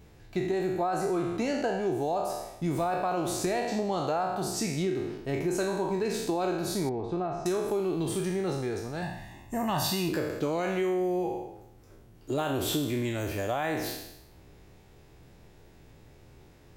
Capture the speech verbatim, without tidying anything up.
que teve quase oitenta mil votos e vai para o sétimo mandato seguido. Eu queria saber um pouquinho da história do senhor. O senhor nasceu, foi no, no sul de Minas mesmo, né? Eu nasci em Capitólio, lá no sul de Minas Gerais,